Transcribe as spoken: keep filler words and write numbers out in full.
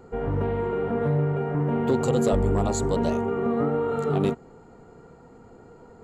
तो खरंच अभिमानास्पद आहे आणि